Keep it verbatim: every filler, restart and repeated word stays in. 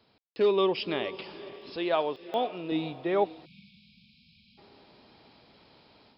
to a little snag. See, I was wanting the Dale